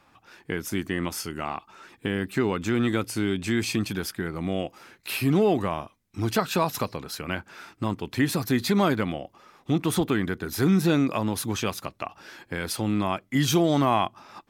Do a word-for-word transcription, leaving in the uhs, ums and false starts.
えー、続いていますが、えー、今日はじゅうにがつじゅうしちにちですけれども、昨日がむちゃくちゃ暑かったですよね。なんと T シャツいちまいでも本当外に出て全然あの過ごしやすかった、えー、そんな異常な